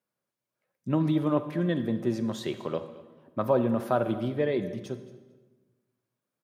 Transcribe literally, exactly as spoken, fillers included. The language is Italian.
Non vivono più nel ventesimo secolo, ma vogliono far rivivere il diciotto